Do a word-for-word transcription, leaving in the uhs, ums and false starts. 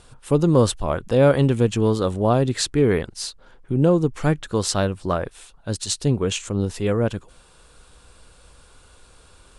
For the most part, they are individuals of wide experience who know the practical side of life as distinguished from the theoretical.